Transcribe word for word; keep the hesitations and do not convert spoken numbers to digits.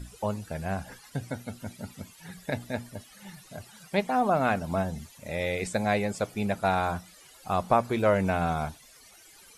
on ka na. May tama nga naman. Eh, isa nga yan sa pinaka uh, popular na